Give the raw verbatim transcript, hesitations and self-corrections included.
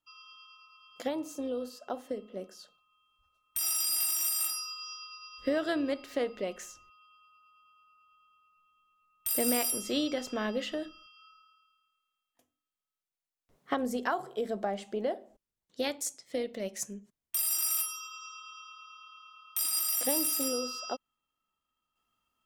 Grenzenlos auf Filmplex. Höre mit Filmplex. Bemerken Sie das Magische? Haben Sie auch Ihre Beispiele? Jetzt Filmplexen. Grenzenlos auf